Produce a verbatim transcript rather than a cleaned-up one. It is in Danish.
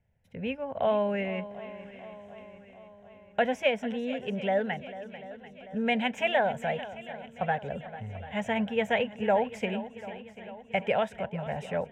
Viggo, og, øh, og der ser jeg så lige en glad mand. Men han tillader sig ikke at være glad. Altså han giver sig ikke lov til, at det også godt må være sjovt.